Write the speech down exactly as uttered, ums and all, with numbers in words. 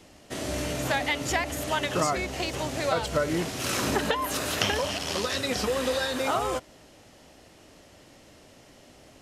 So, and Jack's one of right. two people who That's are... That's value. The landing, it's all in the landing. Oh.